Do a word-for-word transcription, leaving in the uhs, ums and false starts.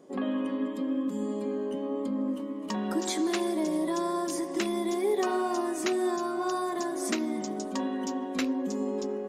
कुछ मेरे राज तेरे राज आवारा से